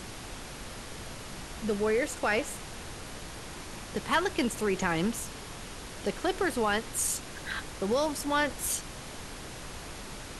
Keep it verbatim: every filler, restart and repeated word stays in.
the Warriors twice, the Pelicans three times, the Clippers once, the Wolves once,